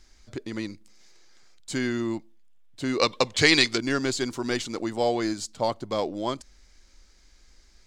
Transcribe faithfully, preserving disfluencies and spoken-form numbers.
I mean, to to uh, obtaining the near-miss information that we've always talked about want.